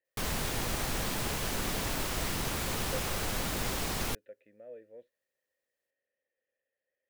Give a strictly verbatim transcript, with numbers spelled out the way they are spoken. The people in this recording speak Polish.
takiej małej wąskiej